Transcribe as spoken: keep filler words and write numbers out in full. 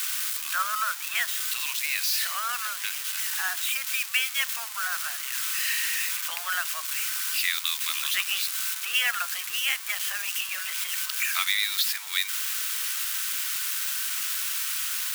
Todos los días. ¿Todos los días? Todos los días. A las siete y media pongo la radio. Pongo la copia. Qué honor para o nosotros. Sea que digan lo que digan, ya saben que yo les escucho. ¿Ha vivido usted momentos?